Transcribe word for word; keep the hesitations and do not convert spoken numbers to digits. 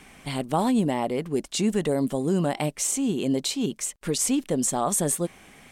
had volume added with Juvederm Voluma X C in the cheeks perceived themselves as look